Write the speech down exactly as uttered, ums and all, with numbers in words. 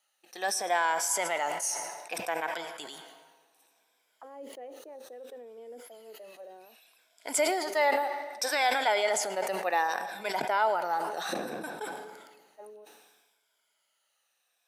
El título será Severance, que está en Apple T V. Ay, ¿sabés que ayer terminé la segunda temporada? ¿En serio? Yo todavía no, yo todavía no la vi a la segunda temporada. Me la estaba guardando.